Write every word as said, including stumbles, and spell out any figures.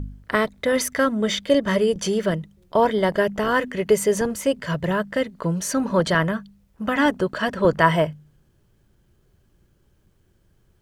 Actors का मुश्किल भरे जीवन और लगातार क्रिटिसिज्म से घबरा कर गुमसुम हो जाना बड़ा दुखद होता है।